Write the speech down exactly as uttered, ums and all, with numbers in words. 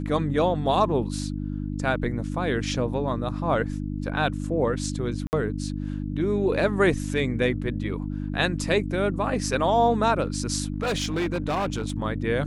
Come your mortals! Tapping the fire shovel on the hearth to add force to his words. Do everything they bid you, and take their advice in all matters, especially the dodges, my dear.